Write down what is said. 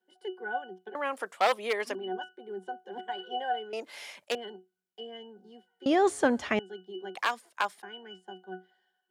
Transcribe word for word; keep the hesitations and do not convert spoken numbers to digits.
used to grow, and it's been around for twelve years. I mean, I must be doing something right. You know what I mean? And and you feel sometimes like you like I'll I'll find myself going,